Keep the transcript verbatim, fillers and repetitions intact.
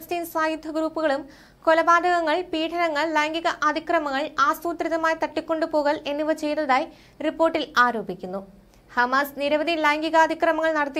Palestine സായുധ ഗ്രൂപ്പുകളും കൊലപാതകങ്ങൾ, പീഡനങ്ങൾ, ലൈംഗിക അതിക്രമങ്ങൾ, ആസൂത്രിതമായ തട്ടിക്കൊണ്ടുപോകൽ എന്നിവ ചെയ്തതായി റിപ്പോർട്ടിൽ ആരോപിക്കുന്നു. ഹമാസ് നിരവധി ലൈംഗിക അതിക്രമങ്ങൾ നടത്തി